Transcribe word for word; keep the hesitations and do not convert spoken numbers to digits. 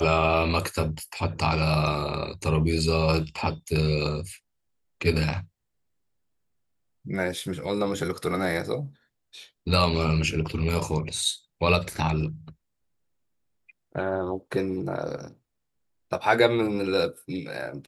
على مكتب، تتحط على ترابيزة، تتحط كده يعني. ماشي، مش قلنا مش إلكترونية صح؟ لا، ما مش إلكترونية خالص ولا بتتعلق. آه ممكن آه طب حاجة من ال...